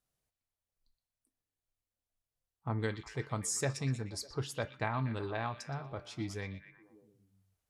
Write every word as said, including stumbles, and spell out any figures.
I'm going to click on Settings and just push that down in the Layout tab by choosing